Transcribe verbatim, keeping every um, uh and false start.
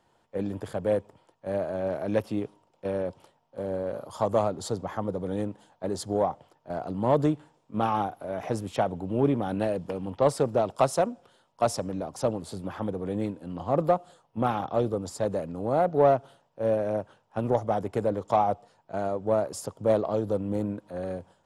الانتخابات التي خاضها الأستاذ محمد أبو العنين الأسبوع الماضي مع حزب الشعب الجمهوري مع النائب منتصر. ده القسم قسم اللي أقسمه الأستاذ محمد أبو العنين النهارده مع أيضا السادة النواب، وهنروح بعد كده لقاعة واستقبال أيضا من